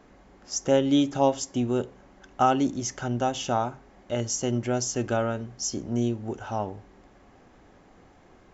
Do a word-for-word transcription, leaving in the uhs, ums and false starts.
Stanley Toft Stewart Ali Iskandar Shah and Sandrasegaran Sidney Woodhull